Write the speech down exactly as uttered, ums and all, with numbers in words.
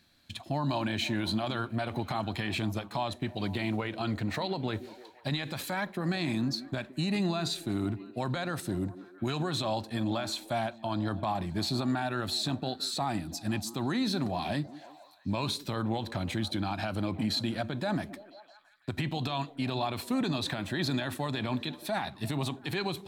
hormone issues and other medical complications that cause people to gain weight uncontrollably. And yet the fact remains that eating less food or better food will result in less fat on your body. This is a matter of simple science, and it's the reason why most third world countries do not have an obesity epidemic. The people don't eat a lot of food in those countries, and therefore they don't get fat. If it was, if it was